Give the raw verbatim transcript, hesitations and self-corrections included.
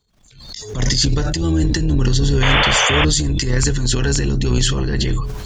Participa activamente en numerosos eventos, foros y entidades defensoras del audiovisual gallego.